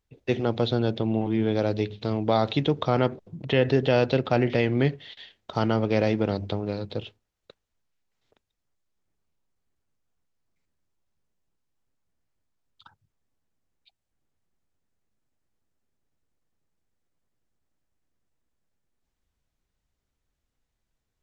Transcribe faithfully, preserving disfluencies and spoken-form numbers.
देखना पसंद है तो मूवी वगैरह देखता हूँ, बाकी तो खाना ज़्यादा ज़्यादातर खाली टाइम में खाना वगैरह ही बनाता हूँ ज़्यादातर।